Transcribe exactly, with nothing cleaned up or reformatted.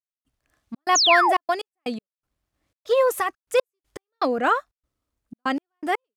मलाई पन्जा पनि चाहियो। के यो साँच्चै सित्तैँमा हो र? धन्यवाद है!